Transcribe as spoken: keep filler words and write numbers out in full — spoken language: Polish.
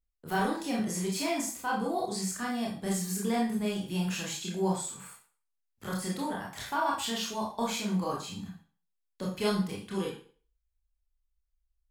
Warunkiem zwycięstwa było uzyskanie bezwzględnej większości głosów. Procedura trwała przeszło osiem godzin. Do piątej tury